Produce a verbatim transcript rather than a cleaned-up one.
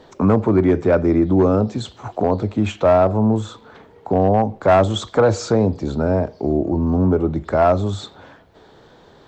Não poderia ter aderido antes por conta que estávamos com casos crescentes, né? O, o número de casos